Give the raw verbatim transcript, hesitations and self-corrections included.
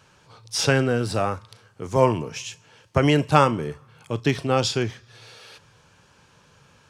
cenę za wolność. Pamiętamy o tych naszych